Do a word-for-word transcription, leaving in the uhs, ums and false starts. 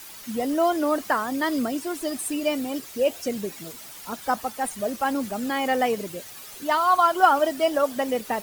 ಎಲ್ಲೋ ನೋಡ್ತಾ ನನ್ ಮೈಸೂರ್ ಸಿಲ್ಕ್ ಸೀರೆ ಮೇಲ್ ಕೇಕ್ ಚೆಲ್ಬಿಟ್ಲು. ಅಕ್ಕಪಕ್ಕ ಸ್ವಲ್ಪನೂ ಗಮನ ಇರಲ್ಲ ಇವ್ರಿಗೆ. ಯಾವಾಗ್ಲೂ ಅವ್ರದ್ದೇ ಲೋಕ್ದಲ್ಲಿರ್ತಾರೆ.